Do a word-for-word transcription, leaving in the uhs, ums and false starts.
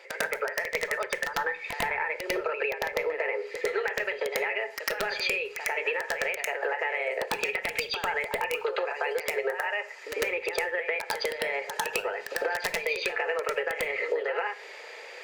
de plasare de către orice persoană care are în proprietate un teren. Lumea trebuie să înțeleagă că doar cei care din asta trăiesc, la care activitatea principală este agricultura sau industria alimentară, beneficiază de aceste articole. Doar așa că să ieșim că avem o proprietate undeva,